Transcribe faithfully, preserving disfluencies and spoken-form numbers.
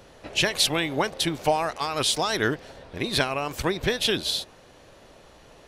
Check swing went too far on a slider, and he's out on three pitches.